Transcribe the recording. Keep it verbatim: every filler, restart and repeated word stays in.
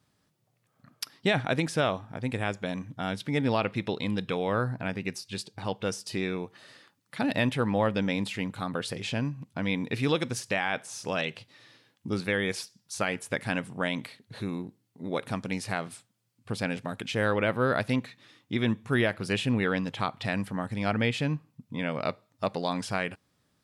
Yeah, I think so. I think it has been. Uh, it's been getting a lot of people in the door, and I think it's just helped us to kind of enter more of the mainstream conversation. I mean, if you look at the stats, like those various sites that kind of rank who, what companies have percentage market share or whatever, I think even pre-acquisition, we were in the top ten for marketing automation, you know, up, up alongside